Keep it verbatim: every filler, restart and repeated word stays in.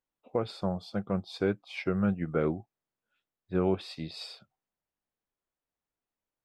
trois cent cinquante-sept chemin du Bahoux, zéro six